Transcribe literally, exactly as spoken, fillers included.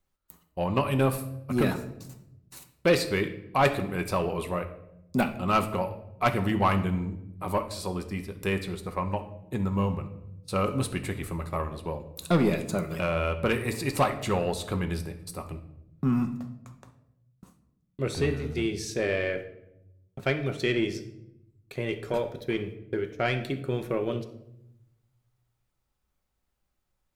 or not enough. I yeah. Basically, I couldn't really tell what was right. No. And I've got, I can rewind and have access to all this data, data and stuff. I'm not in the moment. So it must be tricky for McLaren as well. Oh, yeah, totally. Uh, but it, it's it's like Jaws coming, isn't it, Verstappen? Mm. Mercedes, uh, I think Mercedes kind of caught between, they would try and keep going for a one